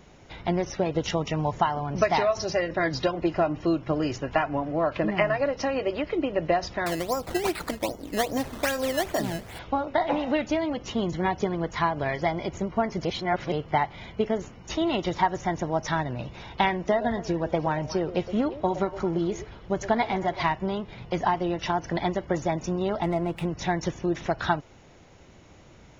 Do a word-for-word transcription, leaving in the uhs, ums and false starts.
And this way the children will follow in steps. But you also say to the parents, don't become food police, that that won't work. And, no. and I got to tell you that you can be the best parent in the world. People won't necessarily listen. No. Well, I mean, we're dealing with teens. We're not dealing with toddlers. And it's important to dictionary faith that because teenagers have a sense of autonomy. And they're going to do what they want to do. If you over-police, what's going to end up happening is either your child's going to end up resenting you and then they can turn to food for comfort.